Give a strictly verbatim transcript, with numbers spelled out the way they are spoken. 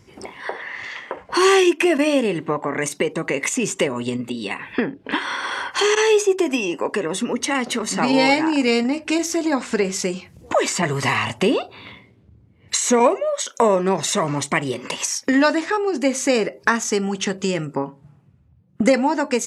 Hay que ver el poco respeto que existe hoy en día. Ay, si te digo que los muchachos ahora... Bien, Irene, ¿qué se le ofrece? Pues saludarte. ¿Somos o no somos parientes? Lo dejamos de ser hace mucho tiempo. De modo que